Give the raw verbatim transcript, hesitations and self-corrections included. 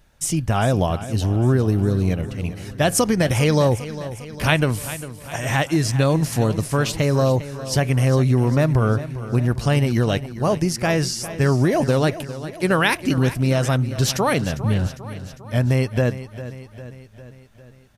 See dialogue is really, really entertaining. That's something that Halo kind of is known for. The first Halo, second Halo, you remember when you're playing it, you're like, well, these guys, they're real. They're like interacting with me as I'm destroying them. Yeah. And they that